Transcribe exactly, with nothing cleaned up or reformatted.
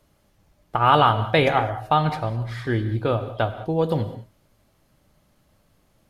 达朗贝尔方程是一个的波动。